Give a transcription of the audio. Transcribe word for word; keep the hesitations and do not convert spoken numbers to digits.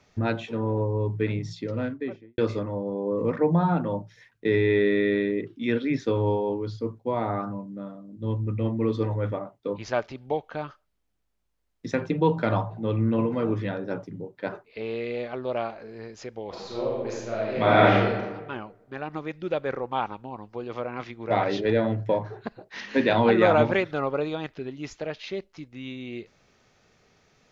Immagino benissimo. No, invece io sono romano e il riso questo qua non non non me lo sono mai I fatto. saltimbocca? I saltimbocca no, non non l'ho mai cucinato i saltimbocca. E allora, eh, se posso, questa Vai, è... Ma no, me l'hanno venduta per romana, mo non voglio fare una vai, figuraccia. vediamo un po'. Vediamo, Allora, vediamo. prendono praticamente degli straccetti di